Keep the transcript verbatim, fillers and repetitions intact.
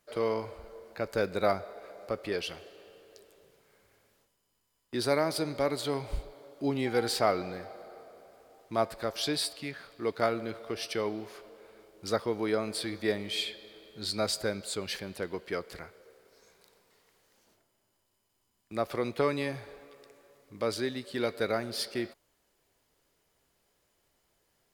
to katedra papieża. I zarazem bardzo uniwersalny, matka wszystkich lokalnych kościołów zachowujących więź z następcą świętego Piotra. Na frontonie Bazyliki Laterańskiej